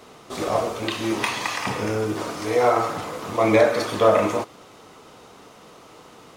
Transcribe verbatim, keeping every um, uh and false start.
Die Arbeit bringt sie äh, sehr, man merkt, dass du da einfach